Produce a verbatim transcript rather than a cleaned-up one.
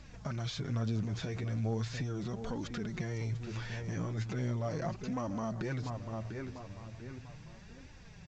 And I, should, and I just been taking a more serious approach to the game and understand like I, my, my ability. My, my ability.